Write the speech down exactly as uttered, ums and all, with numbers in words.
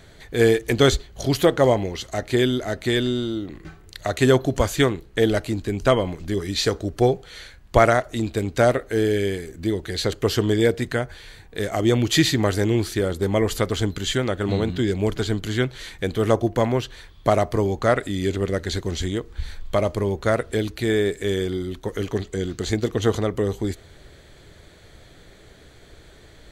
Eh, entonces, justo acabamos aquel, aquel, aquella ocupación en la que intentábamos, digo, y se ocupó para intentar, eh, digo, que esa explosión mediática, eh, había muchísimas denuncias de malos tratos en prisión en aquel mm. momento y de muertes en prisión, entonces la ocupamos para provocar, y es verdad que se consiguió, para provocar el que el, el, el presidente del Consejo General del Poder Judicial